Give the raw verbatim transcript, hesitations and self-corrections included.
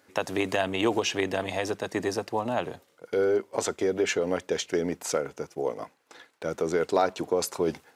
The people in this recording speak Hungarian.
Tehát védelmi, jogos védelmi helyzetet idézett volna elő? Az a kérdés, hogy a nagy testvér mit szeretett volna. Tehát azért látjuk azt, hogy